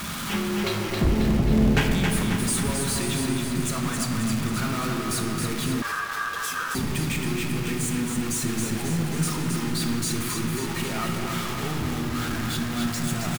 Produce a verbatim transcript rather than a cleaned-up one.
Enfim, pessoal, sejam bem-vindos a mais um vídeo do canal. Eu sou o Tecno. O vídeo de hoje eu vou ensinar vocês a como descobrir se você foi bloqueado ou não. A gente não vai precisar